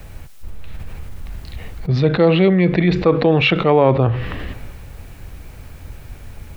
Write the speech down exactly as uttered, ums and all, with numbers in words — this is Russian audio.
закажи мне триста тонн шоколада